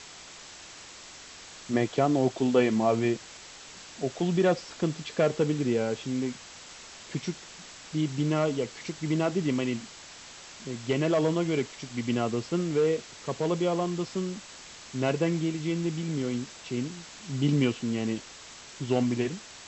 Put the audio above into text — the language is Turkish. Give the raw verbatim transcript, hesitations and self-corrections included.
Mekan okuldayım abi. Okul biraz sıkıntı çıkartabilir ya. Şimdi küçük bir bina, ya küçük bir bina dediğim hani e, genel alana göre küçük bir binadasın ve kapalı bir alandasın. Nereden geleceğini de bilmiyor şeyin. Bilmiyorsun yani zombilerin.